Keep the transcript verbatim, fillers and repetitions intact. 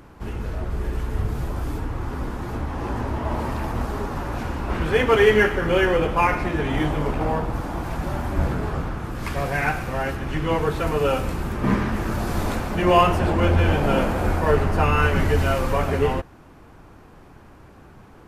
Is anybody in here familiar with epoxies? Have you used them before? About half. All right. Did you go over some of the nuances with it, and the, as far as the time and getting out of the bucket?